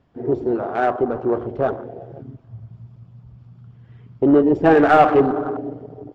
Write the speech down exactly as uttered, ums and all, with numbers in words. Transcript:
حسن العاقبة والختام. إن الإنسان العاقل